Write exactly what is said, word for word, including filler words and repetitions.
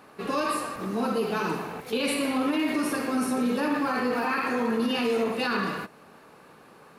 Toți în mod egal. Este momentul să consolidăm cu adevărat România europeană.